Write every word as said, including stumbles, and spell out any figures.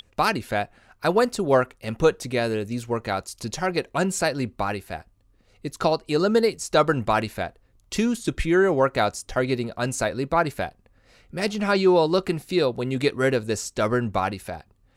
body fat, I went to work and put together these workouts to target unsightly body fat. It's called Eliminate Stubborn Body Fat, two superior workouts targeting unsightly body fat. Imagine how you will look and feel when you get rid of this stubborn body fat.